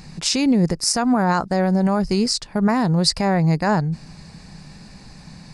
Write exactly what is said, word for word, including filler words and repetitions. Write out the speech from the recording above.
She knew that somewhere out there in the northeast, her man was carrying a gun.